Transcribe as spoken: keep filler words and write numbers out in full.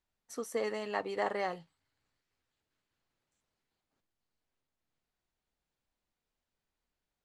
Sucede en la vida real.